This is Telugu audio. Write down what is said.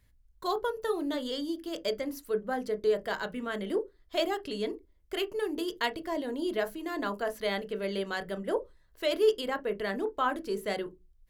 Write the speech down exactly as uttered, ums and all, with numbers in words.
కోపంతో ఉన్న ఏఈకే ఏథెన్స్ ఫుట్బాల్ జట్టు యొక్క అభిమానులు హెరాక్లియన్, క్రిట్ నుండి అటికాలోని రఫినా నౌకాశ్రయానికి వెళ్ళే మార్గంలో ఫెర్రీ ఇరాపెట్రాను పాడు చేశారు.